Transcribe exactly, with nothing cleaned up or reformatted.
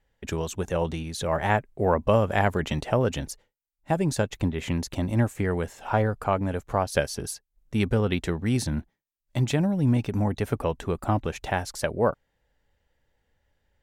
Individuals with L Ds are at or above average intelligence. Having such conditions can interfere with higher cognitive processes, the ability to reason, and generally make it more difficult to accomplish tasks at work.